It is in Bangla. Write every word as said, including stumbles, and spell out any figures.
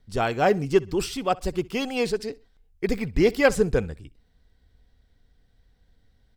জায়গায় নিজের দোষী বাচ্চাকে কে নিয়ে এসেছে? এটা কি ডে কেয়ার সেন্টার নাকি?